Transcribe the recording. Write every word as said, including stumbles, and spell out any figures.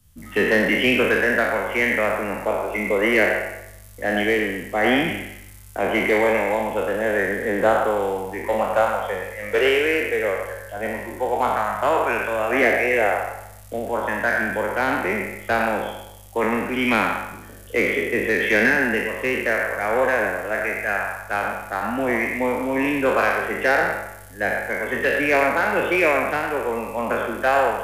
setenta y cinco a setenta por ciento hace unos cuatro o cinco días a nivel país, así que bueno, vamos a tener el, el dato de cómo estamos en, en breve, pero estaremos un poco más avanzados, pero todavía queda un porcentaje importante. Estamos con un clima ex excepcional de cosecha por ahora, la verdad que está, está, está muy, muy, muy lindo para cosechar. La, la cosecha sigue avanzando, sigue avanzando con, con resultados